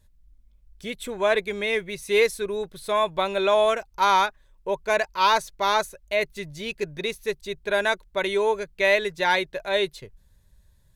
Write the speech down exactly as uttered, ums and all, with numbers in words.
किछु वर्गमे विशेष रूपसँ बङ्गलौर आ ओकर आसपास एचजीक दृश्य चित्रणक प्रयोग कयल जाइत अछि।